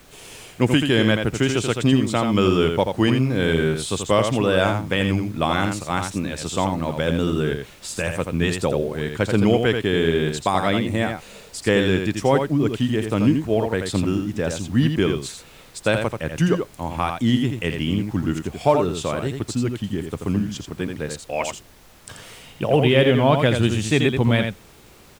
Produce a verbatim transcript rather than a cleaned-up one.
Nu fik uh, Matt Patricia så kniven sammen med uh, Bob Quinn, uh, så spørgsmålet er, hvad nu Lions resten af sæsonen, og hvad med uh, Stafford næste år? Uh, Christian Nordbæk uh, sparker ind her. Skal Detroit ud og kigge efter en ny quarterback som led i deres rebuilds? Stafford er dyr og har ikke alene kunne løfte holdet, så er det ikke på tide at kigge efter fornyelse på den plads også? Jo, det er det jo nok. Altså, hvis vi ser lidt på Matt